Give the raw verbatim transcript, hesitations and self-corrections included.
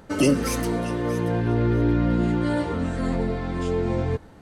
Ghost.